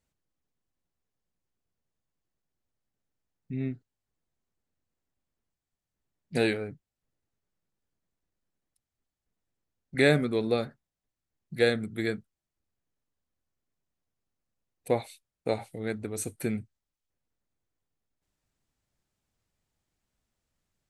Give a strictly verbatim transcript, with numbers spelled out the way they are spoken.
مم. ايوه ايوه. جامد والله. جامد بجد. تحفة. تحفة بجد، بسطتني.